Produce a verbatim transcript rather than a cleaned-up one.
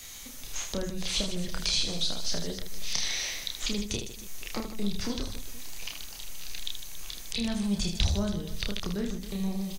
Paul me confirme, écoute, chiant ça, ça bug. Vous mettez un, une poudre. Et là vous mettez trois de, trois de cobble.